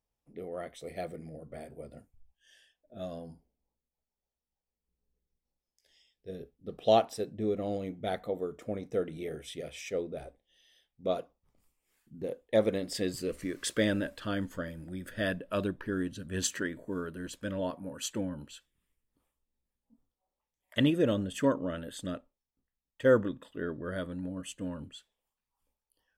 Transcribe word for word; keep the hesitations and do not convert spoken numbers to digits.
that we're actually having more bad weather. Um, the the plots that do it only back over twenty, thirty years, yes, show that. But the evidence is if you expand that time frame, we've had other periods of history where there's been a lot more storms. And even on the short run, it's not terribly clear we're having more storms.